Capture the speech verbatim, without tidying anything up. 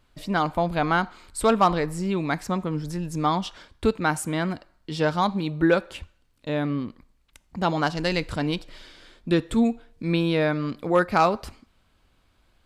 Dans le fond, vraiment, soit le vendredi ou maximum, comme je vous dis, le dimanche, toute ma semaine, je rentre mes blocs euh, dans mon agenda électronique de tous mes euh, workouts